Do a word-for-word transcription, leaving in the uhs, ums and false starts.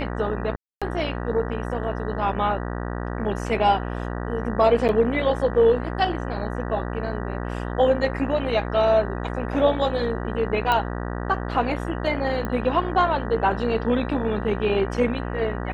있죠. 근데 빨간색으로 돼 있어가지고서 아마 뭐지 제가 말을 잘 못 읽었어도 헷갈리진 않았을 것 같긴 한데 어 근데 그거는 약간 약간 그런 거는 이제 내가 딱 당했을 때는 되게 황당한데 나중에 돌이켜보면 되게 재밌는